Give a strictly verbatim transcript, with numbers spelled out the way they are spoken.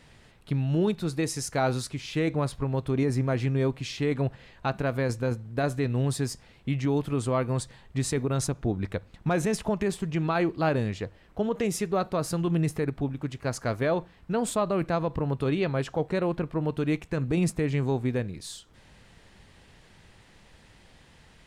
que muitos desses casos que chegam às promotorias, imagino eu que chegam através das, das denúncias e de outros órgãos de segurança pública. Mas nesse contexto de Maio Laranja, como tem sido a atuação do Ministério Público de Cascavel, não só da oitava Promotoria, mas de qualquer outra promotoria que também esteja envolvida nisso?